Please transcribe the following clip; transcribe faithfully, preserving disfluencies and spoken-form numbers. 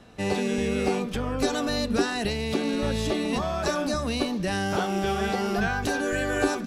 Gonna make right in. I'm going down to the river of